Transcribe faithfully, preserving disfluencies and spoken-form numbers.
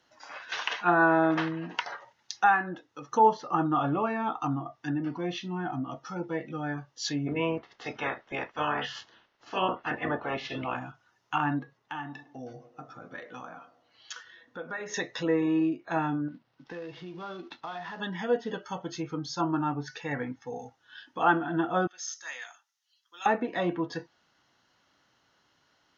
Um, and of course, I'm not a lawyer, I'm not an immigration lawyer, I'm not a probate lawyer, so you need to get the advice from an immigration lawyer and and or a probate lawyer. But basically, um, the, he wrote, I have inherited a property from someone I was caring for, but I'm an overstayer. Will I be able to